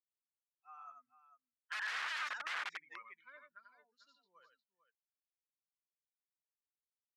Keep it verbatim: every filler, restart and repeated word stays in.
Um, I don't think anymore. Naked her? No, this is what.